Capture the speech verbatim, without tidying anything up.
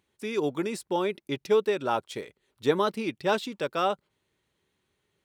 વસ્તી ઓગણીસ પોઇન્ટ ઇઠ્યોતેર લાખ છે, જેમાંથી ઈઠ્યાશી ટકા